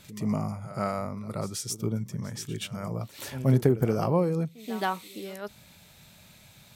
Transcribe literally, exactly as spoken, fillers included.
um, radu sa studentima i slično. Jel? On je tebi predavao ili? Da, je.